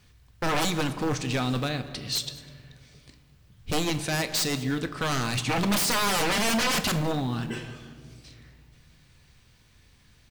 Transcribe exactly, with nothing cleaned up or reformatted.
Or even, of course, to John the Baptist. He, in fact, said, you're the Christ, you're the Messiah, you're the anointed one.